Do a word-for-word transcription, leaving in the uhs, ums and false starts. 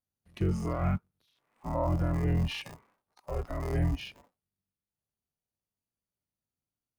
که زد آدم نمیشیم آدم نمیشیم